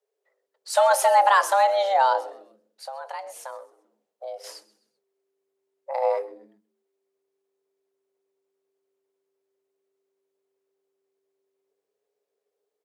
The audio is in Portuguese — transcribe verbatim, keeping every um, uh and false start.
São uma celebração religiosa. São uma tradição. Isso. É.